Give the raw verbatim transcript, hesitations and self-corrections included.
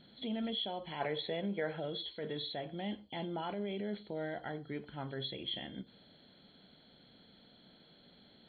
Stina Michelle Patterson, your host for this segment and moderator for our group conversation.